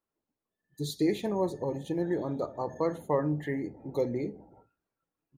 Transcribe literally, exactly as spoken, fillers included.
The station was originally on the Upper Ferntree Gully.